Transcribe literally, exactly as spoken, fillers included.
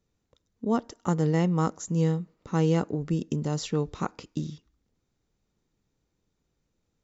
what are the landmarks near Paya Ubi Industrial Park E